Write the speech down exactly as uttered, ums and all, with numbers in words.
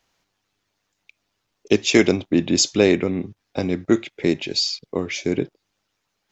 It shouldn't be displayed on any book pages, or should it?